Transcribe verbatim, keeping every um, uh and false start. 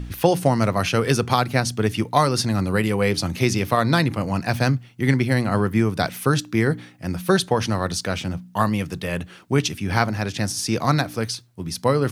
full format of our show is a podcast, but if you are listening on the radio waves on K Z F R ninety point one F M, you're going to be hearing our review of that first beer and the first portion of our discussion of Army of the Dead, which, if you haven't had a chance to see on Netflix, will be spoiler